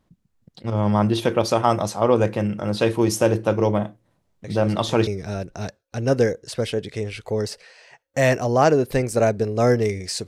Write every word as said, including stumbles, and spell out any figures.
آه، ما عنديش فكرة بصراحة عن أسعاره، لكن أنا شايفه يستاهل التجربة يعني. ده Actually من أشهر. taking an, uh, another special education course, and a lot of the things that I've been learning